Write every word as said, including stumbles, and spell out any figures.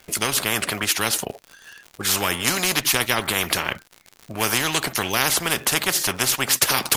those games can be stressful, which is why you need to check out Game Time. Whether you're looking for last-minute tickets to this week's top